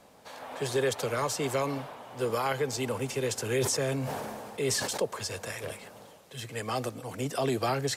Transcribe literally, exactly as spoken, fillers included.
Dus de restauratie van de wagens die nog niet gerestaureerd zijn, is stopgezet eigenlijk. Dus ik neem aan dat nog niet al uw wagens